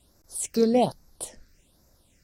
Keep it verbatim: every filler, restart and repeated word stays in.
skelett